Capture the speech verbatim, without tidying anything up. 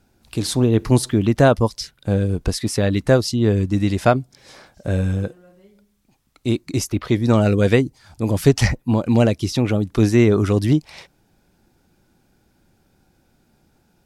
Quelles sont les réponses que l'État apporte euh, parce que c'est à l'État aussi euh, d'aider les femmes. Euh, et, et c'était prévu dans la loi Veil. Donc en fait, moi, moi la question que j'ai envie de poser aujourd'hui,